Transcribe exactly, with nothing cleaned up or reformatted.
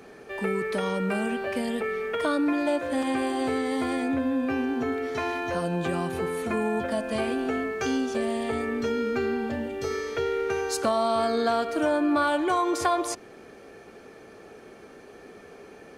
Gå av mörker, gamle vän, kan jag få fråga dig igen? Ska alla drömmar långsamt